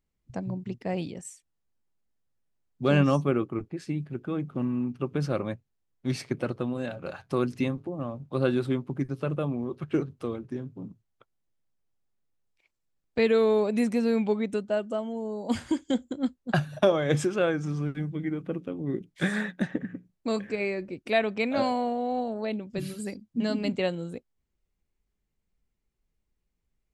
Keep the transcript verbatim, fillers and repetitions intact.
tan complicadillas. Bueno, no, Entonces, pero creo que sí, creo que voy con tropezarme. Uy, es que tartamudear ah, todo el tiempo, ¿no? O sea, yo soy un poquito tartamudo, pero todo el tiempo. ¿No? pero dices que soy un poquito tartamudo. A veces, a veces soy un poquito tartamudo. Ok, ok, claro que Ah, no. Bueno, pues no sé. No, mentiras, no sé.